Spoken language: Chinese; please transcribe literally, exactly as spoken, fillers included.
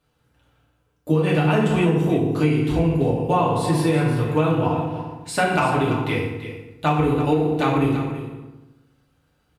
国内的安卓用户可以通过 wow C C M 的官网 三 w 点 w o w w